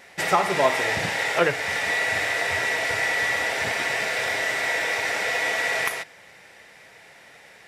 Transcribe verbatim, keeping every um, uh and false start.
Talk about it. Okay.